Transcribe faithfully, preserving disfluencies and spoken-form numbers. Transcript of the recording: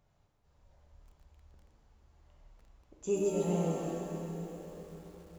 дети района